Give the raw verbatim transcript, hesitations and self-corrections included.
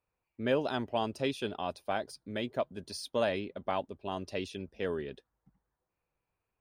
Mill and plantation artifacts make up the display about the plantation period.